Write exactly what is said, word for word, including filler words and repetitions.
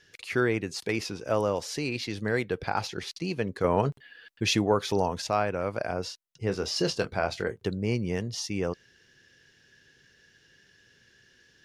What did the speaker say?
Curated Spaces L L C. She's married to Pastor Stephen Cohn, who she works alongside of as his assistant pastor at Dominion C L C.